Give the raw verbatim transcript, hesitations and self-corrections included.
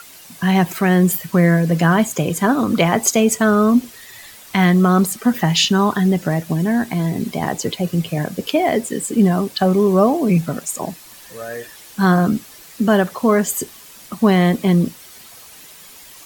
I have friends where the guy stays home. Dad stays home, and mom's the professional and the breadwinner, and dads are taking care of the kids. It's, you know, total role reversal. Right. Um, but of course, when, and